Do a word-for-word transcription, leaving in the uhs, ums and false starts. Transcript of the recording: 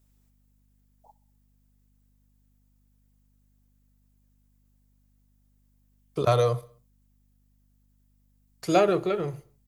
Claro, claro, claro.